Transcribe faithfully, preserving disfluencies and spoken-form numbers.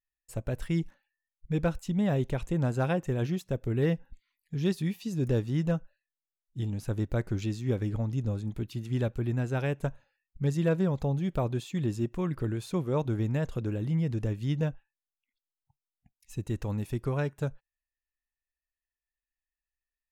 sa patrie, mais Bartimée a écarté Nazareth et l'a juste appelé « Jésus, fils de David ». Il ne savait pas que Jésus avait grandi dans une petite ville appelée Nazareth, mais il avait entendu par-dessus les épaules que le Sauveur devait naître de la lignée de David. C'était en effet correct.